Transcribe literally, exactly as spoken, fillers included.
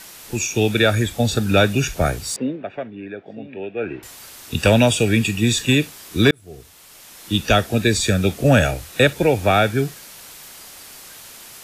sobre a responsabilidade dos pais. Sim, da família como Sim. um todo ali. Então, o nosso ouvinte diz que levou e está acontecendo com ela. É provável